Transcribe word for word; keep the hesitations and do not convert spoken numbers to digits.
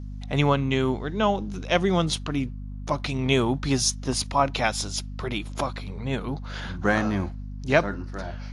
anyone new, or no, everyone's pretty fucking new, because this podcast is pretty fucking new. Brand new. Uh, yep. Starting fresh.